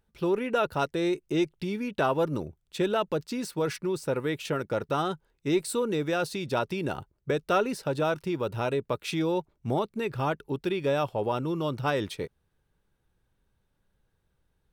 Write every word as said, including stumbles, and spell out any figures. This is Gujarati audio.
ફ્લોરિડા ખાતે, એક ટીવી ટાવરનું, છેલ્લા પચ્ચીસ વર્ષનું સર્વેક્ષણ કરતાં, એકસો નેવ્યાસી જાતિના, બેત્તાલીસ હજારથી વધારે પક્ષીઓ, મોતને ઘાટ ઉતરી ગયા હોવાનું નોંધાયેલ છે.